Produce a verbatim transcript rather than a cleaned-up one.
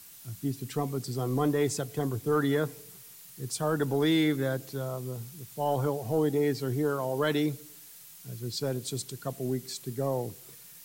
The Feast of Trumpets is on Monday, September thirtieth. It's hard to believe that uh, the, the fall holy days are here already. As I said, it's just a couple weeks to go.